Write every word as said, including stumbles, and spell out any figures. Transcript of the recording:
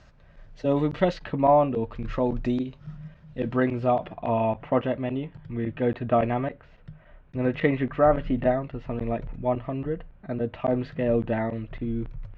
So if we press Command or Control D, it brings up our project menu, and we go to Dynamics. I'm going to change the gravity down to something like one hundred, and the time scale down to